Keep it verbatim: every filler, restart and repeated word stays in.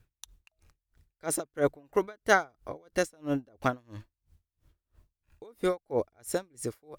Kasaprɛko korobɛtɔ a ɔwɔ tɛsa no da kwan ho. Ofi hɔ kɔ asamblesifo